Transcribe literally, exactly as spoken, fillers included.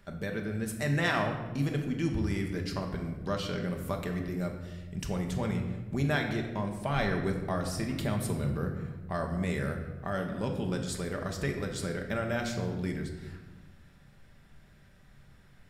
better than this. And now, even if we do believe that Trump and Russia are going to fuck everything up in twenty twenty, we not get on fire with our city council member, our mayor, our local legislator, our state legislator, and our national leaders.